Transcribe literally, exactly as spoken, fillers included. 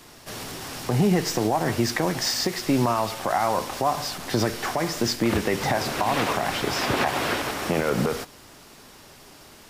When he hits the water, he's going sixty miles per hour plus, which is like twice the speed that they test auto crashes at. You know, the